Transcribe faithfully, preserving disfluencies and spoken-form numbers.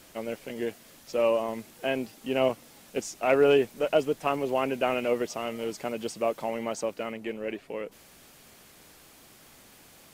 on their finger. So, um, and, you know, it's, I really, as the time was winding down in overtime, it was kind of just about calming myself down and getting ready for it.